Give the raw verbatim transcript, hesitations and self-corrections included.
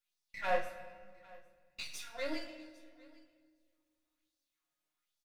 because it's really